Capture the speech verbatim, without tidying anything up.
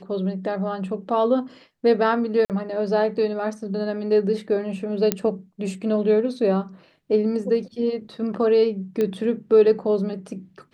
kozmetikler falan çok pahalı ve ben biliyorum hani özellikle üniversite döneminde dış görünüşümüze çok düşkün oluyoruz ya. Elimizdeki tüm parayı götürüp böyle kozmetik